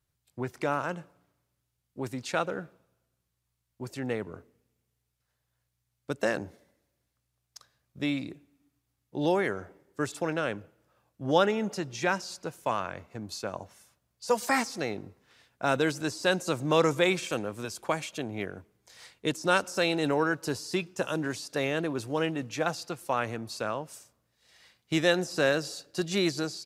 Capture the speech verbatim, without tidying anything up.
with God, with each other, with your neighbor. But then, the lawyer, verse twenty-nine, wanting to justify himself. So fascinating. Uh, there's this sense of motivation of this question here. It's not saying in order to seek to understand. It was wanting to justify himself. He then says to Jesus,